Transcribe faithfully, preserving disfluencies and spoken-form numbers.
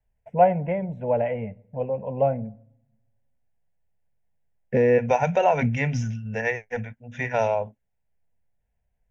اوفلاين جيمز ولا ايه ولا الاونلاين؟ آه، بحب ألعب الجيمز اللي هي بيكون فيها